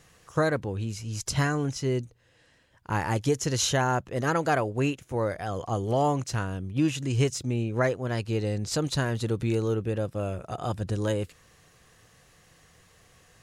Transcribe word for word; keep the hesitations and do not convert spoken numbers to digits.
incredible. He's he's talented. I, I get to the shop, and I don't got to wait for a, a long time. Usually hits me right when I get in. Sometimes it'll be a little bit of a of a delay.